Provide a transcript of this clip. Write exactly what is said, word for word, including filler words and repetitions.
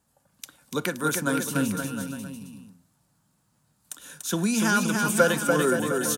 Look at verse nineteen. So we have the prophetic words